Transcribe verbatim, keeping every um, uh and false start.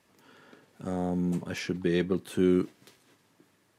um, I should be able to